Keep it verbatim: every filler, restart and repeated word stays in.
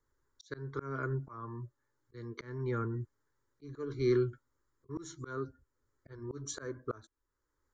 Central and Palm, then Canyon, Eagle Hill, Roosevelt, and Woodside Plaza.